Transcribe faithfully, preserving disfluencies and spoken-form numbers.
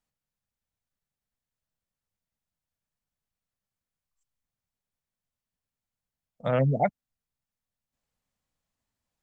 انا معاك.